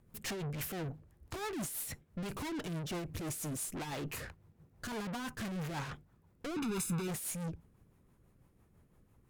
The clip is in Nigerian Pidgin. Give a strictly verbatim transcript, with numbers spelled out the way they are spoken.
trade before, tourists dey come enjoy places like Calabar Carnival, Old Residency,